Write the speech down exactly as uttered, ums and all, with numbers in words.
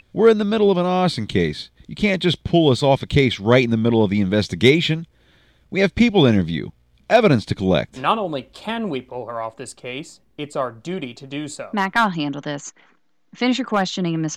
We're in the middle of an arson case. You can't just pull us off a case right in the middle of the investigation. We have people to interview, evidence to collect. Not only can we pull her off this case, it's our duty to do so. Mac, I'll handle this. Finish your questioning and Miss